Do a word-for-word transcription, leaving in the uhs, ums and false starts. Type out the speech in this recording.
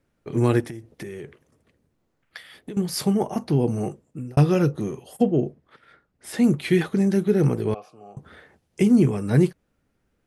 生まれていって、でもその後はもう長らく、ほぼせんきゅうひゃくねんだいぐらいまでは、その絵には何か